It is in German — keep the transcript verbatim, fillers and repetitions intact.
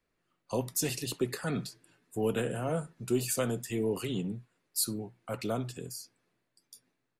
Hauptsächlich bekannt wurde er durch seine Theorien zu Atlantis.